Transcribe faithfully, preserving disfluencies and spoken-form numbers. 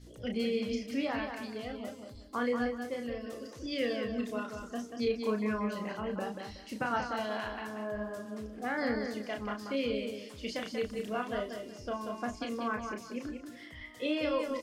des biscuits à la cuillère. On les appelle aussi euh, bouilloires. C'est ça ce qui est connu en général. Bah, tu pars à, à, à un supermarché et tu cherches des bouilloires, ils sont facilement accessibles. Et